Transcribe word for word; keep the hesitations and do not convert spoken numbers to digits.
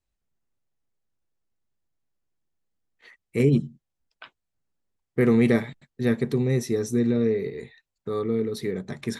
Ey, pero mira, ya que tú me decías de lo de todo lo de los ciberataques,